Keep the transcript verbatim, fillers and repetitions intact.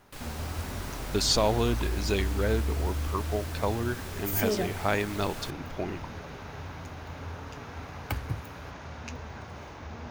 The solid is a red or purple color and has a high melting point.